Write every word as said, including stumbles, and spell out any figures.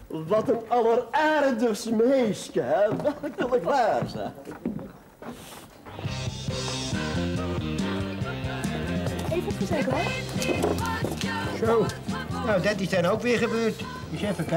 Wat een alleraardigst meisje, hè? Werkelijk waar, zeg. Even gezegd, hoor. Zo, nou dat is dan ook weer gebeurd. Dus even kijken.